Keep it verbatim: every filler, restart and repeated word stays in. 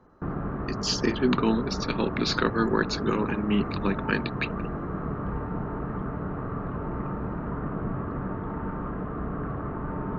Its stated goal is to help discover where to go and meet like-minded people.